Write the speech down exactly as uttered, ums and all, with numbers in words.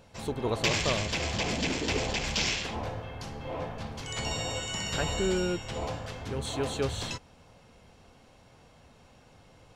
速度が下がった。回復。よしよしよし。